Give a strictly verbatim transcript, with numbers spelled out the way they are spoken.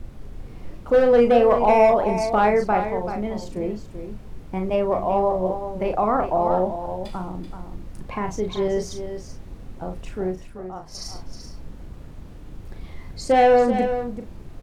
Clearly, they were all inspired by Paul's ministry, and they were all, they are all um, passages of truth for us. So, the